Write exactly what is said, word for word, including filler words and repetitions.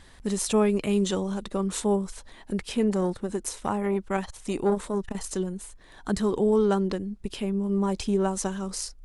The destroying angel had gone forth and kindled with its fiery breath the awful pestilence, until all London became one mighty lazar-house.